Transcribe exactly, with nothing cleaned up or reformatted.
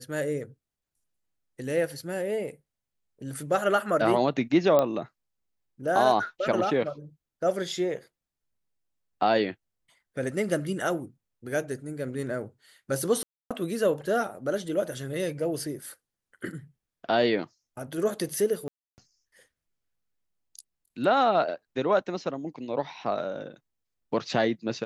اسمها ايه؟ اللي هي في اسمها ايه؟ اللي في البحر الاحمر دي. اهرامات الجيزه ولا؟ لا، اه البحر شرم الشيخ. الاحمر، كفر الشيخ. ايوه. فالاتنين جامدين قوي، بجد اتنين جامدين قوي. بس بص، اهرامات وجيزه وبتاع بلاش دلوقتي عشان هي الجو صيف. ايوه. هتروح تتسلخ و... لا دلوقتي مثلا ممكن نروح آه، بورسعيد مثلا.